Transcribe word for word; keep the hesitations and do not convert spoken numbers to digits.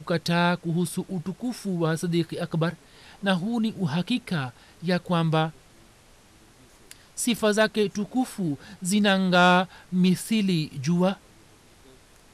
kukataa kuhusu utukufu wa Siddiq Akbar, na huu ni uhakika ya kwamba sifa zake tukufu zinang'aa mithili jua.